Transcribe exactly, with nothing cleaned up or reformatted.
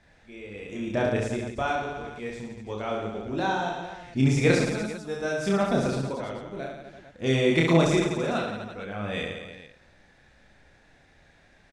que evitar decir pagos porque es un vocablo popular, y ni siquiera es decir una ofensa, es un vocablo popular, eh, que es como decir un weón en un programa de